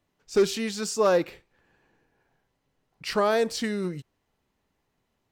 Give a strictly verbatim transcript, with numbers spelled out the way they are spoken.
So she's just like trying to